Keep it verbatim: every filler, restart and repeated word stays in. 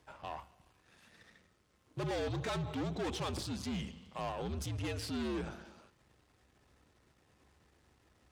好，那么我们刚读过创世纪啊，我们今天是